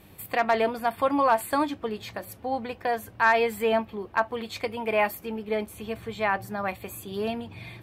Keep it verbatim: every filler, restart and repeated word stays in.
Trabalhamos na formulação de políticas públicas, a exemplo, a política de ingresso de imigrantes e refugiados na U F S M.